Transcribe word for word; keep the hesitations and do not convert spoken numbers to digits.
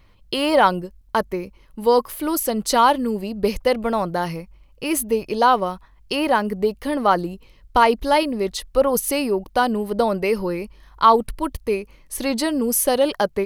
ਇਹ ਰੰਗ ਅਤੇ ਵਰਕਫਲੋਅ ਸੰਚਾਰ ਨੂੰ ਵੀ ਬਿਹਤਰ ਬਣਾਉਂਦਾ ਹੈ, ਇਸ ਦੇ ਇਲਾਵਾ ਇਹ ਰੰਗ ਦੇਖਣ ਵਾਲੀ ਪਾਈਪਲਾਈਨ ਵਿੱਚ ਭਰੋਸੇਯੋਗਤਾ ਨੂੰ ਵਧਾਉਂਦੇ ਹੋਏ ਆਉਟਪੁੱਟ ਤੇ ਸ੍ਰਿਜਣ ਨੂੰ ਸਰਲ ਅਤੇ